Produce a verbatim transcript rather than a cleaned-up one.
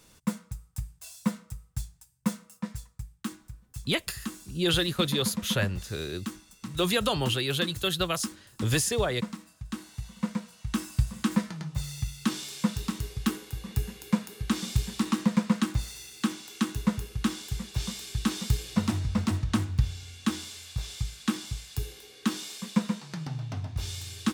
Jak jeżeli chodzi o sprzęt? No wiadomo, że jeżeli ktoś do was wysyła jak...